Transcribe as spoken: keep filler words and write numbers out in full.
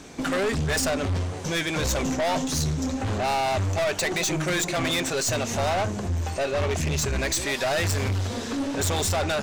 crew. They're starting to move in with some props. Uh, pyrotechnician crew's coming in for the centre fire. That, that'll be finished in the next few days, and it's all starting to